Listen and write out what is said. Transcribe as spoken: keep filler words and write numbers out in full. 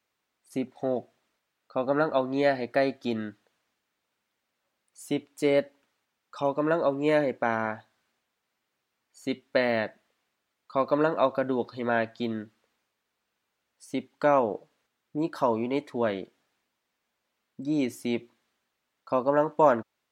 สิบหกเขากำลังเอาเหงี้ยให้ไก่กินสิบเจ็ดเขากำลังเอาเหงี้ยให้ปลาสิบแปดเขากำลังเอากระดูกให้ม้ากินสิบเก้ามีข้าวอยู่ในถ้วยยี่สิบเขากำลังป้อน